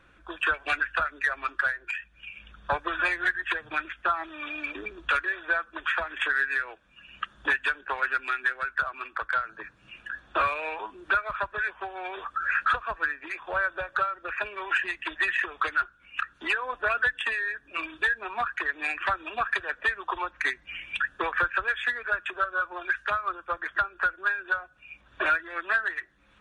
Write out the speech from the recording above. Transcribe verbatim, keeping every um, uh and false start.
कुछ अफगानिस्तान के अमन कायम شي او بل ځای ویلي چې افغانستان ته ډېر زیات نقصان شوی دی او د جنګ په وجه باندې ولته امن پکار دی او دغه خبرې خو ښه خبرې دي خو آیا دا کار د څنګه وشي کېدای شي او که نه یو دا ده چې ډېر نه مخکې خان مخکې د تېر حکومت کې یو فیصله شوې ده چې دا د افغانستان او د پاکستان ترمنځ یو نوې